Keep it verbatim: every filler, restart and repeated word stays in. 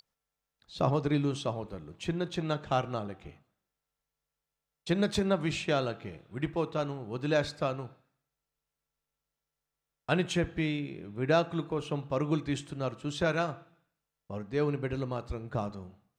సహోదరులు సహోదరులు, చిన్న చిన్న కారణాలకే, చిన్న చిన్న విషయాలకే విడిపోతాను, వదిలేస్తాను అని చెప్పి విడాకుల కోసం పరుగులు తీస్తున్నారు చూసారా? వారు దేవుని బిడ్డలు మాత్రం కాదు.